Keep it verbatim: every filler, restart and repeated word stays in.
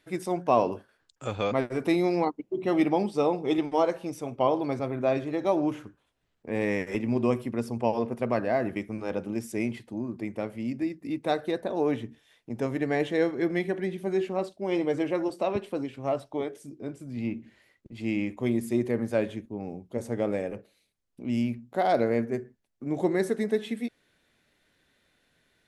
aqui de São Paulo. Aham. Mas eu tenho um amigo que é o irmãozão. Ele mora aqui em São Paulo, mas na verdade ele é gaúcho. É, ele mudou aqui para São Paulo para trabalhar. Ele veio quando era adolescente, e tudo, tentar a vida e, e tá aqui até hoje. Então, vira e mexe, eu, eu meio que aprendi a fazer churrasco com ele, mas eu já gostava de fazer churrasco antes, antes de, de conhecer e ter amizade com, com essa galera. E, cara, é- é- no começo é tentativa